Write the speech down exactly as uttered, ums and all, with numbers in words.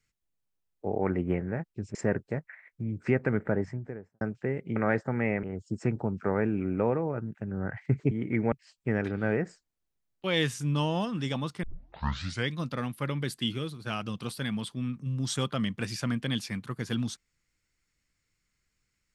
o leyenda que se acerca. Y fíjate, me parece interesante. Y no, esto me, me- sí se encontró el loro en, en una- y- igual en alguna vez. Pues no, digamos que sí se encontraron fueron vestigios, o sea, nosotros tenemos un, un museo también precisamente en el centro, que es el Museo